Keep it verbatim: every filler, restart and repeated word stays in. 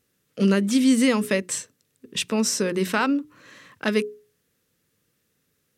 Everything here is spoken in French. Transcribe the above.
on a divisé, en fait, je pense, les femmes avec